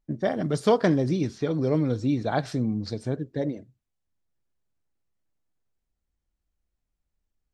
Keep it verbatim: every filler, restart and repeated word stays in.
فعلا، بس هو كان لذيذ، سياق درامي لذيذ عكس المسلسلات التانية.